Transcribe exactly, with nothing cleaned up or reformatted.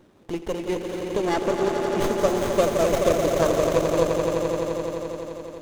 click करेंगे तो वहाँ पर वो इशू का उसका